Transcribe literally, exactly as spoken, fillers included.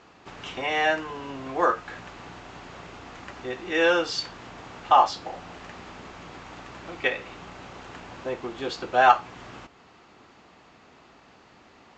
can work. It is possible. Okay, I think we've just about